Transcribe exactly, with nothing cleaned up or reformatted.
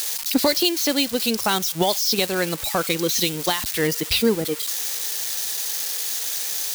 The fourteen silly-looking clowns waltzed together in the park, eliciting laughter as they pirouetted.